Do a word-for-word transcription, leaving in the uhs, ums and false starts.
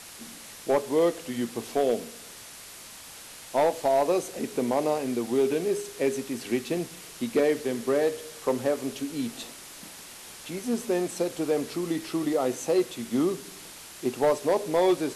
What work do you perform? Our fathers ate the manna in the wilderness, as it is written, He gave them bread from heaven to eat. Jesus then said to them, Truly, truly, I say to you, it was not Moses